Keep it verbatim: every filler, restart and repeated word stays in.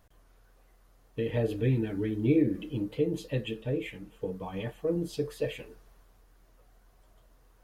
There has been a renewed intense agitation for Biafran secession.